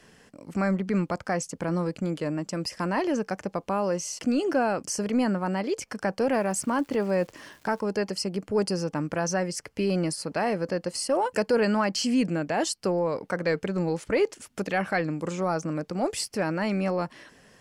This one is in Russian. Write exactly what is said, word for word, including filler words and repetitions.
В моем любимом подкасте про новые книги на тему психоанализа как-то попалась книга современного аналитика, которая рассматривает, как вот эта вся гипотеза там, про зависть к пенису, да, и вот это все, которая, ну, очевидно, да, что, когда ее придумал Фрейд в патриархальном буржуазном этом обществе, она имела